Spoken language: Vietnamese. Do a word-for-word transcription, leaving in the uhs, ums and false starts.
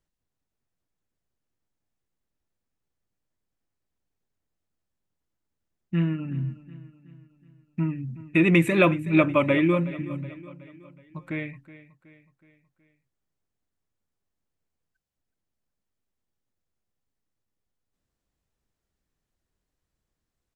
Ừ. Ừ. Thế thì mình sẽ lồng lồng vào đấy luôn. Lồng vào đấy. Ok.